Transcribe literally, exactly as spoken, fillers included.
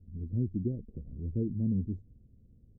It was hard to get to without money. Just